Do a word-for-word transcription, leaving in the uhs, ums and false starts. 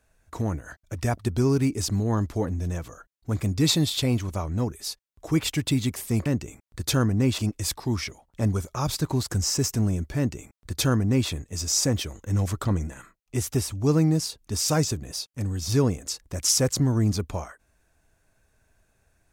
Corner, adaptability is more important than ever. When conditions change without notice, quick strategic thinking, determination is crucial. And with obstacles consistently impending, determination is essential in overcoming them. It's this willingness, decisiveness, and resilience that sets Marines apart.